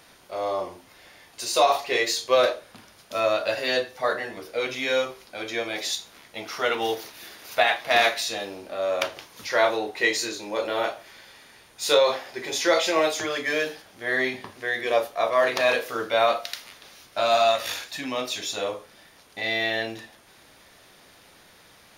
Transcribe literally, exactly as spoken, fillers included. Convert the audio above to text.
Um, it's a soft case, but uh, Ahead partnered with O G O. O G O makes incredible backpacks and uh, travel cases and whatnot. So the construction on it's really good, very, very good. I've, I've already had it for about uh, two months or so, and